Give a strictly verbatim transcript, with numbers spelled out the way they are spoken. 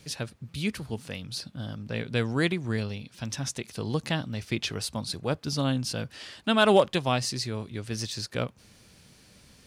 have beautiful themes. Um, they, they're really, really fantastic to look at, and they feature responsive web design. So no matter what devices your, your visitors go,